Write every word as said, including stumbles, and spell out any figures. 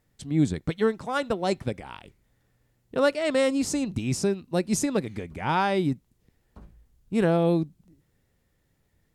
music, but you're inclined to like the guy. You're like, hey, man, you seem decent. Like, you seem like a good guy. You, you know,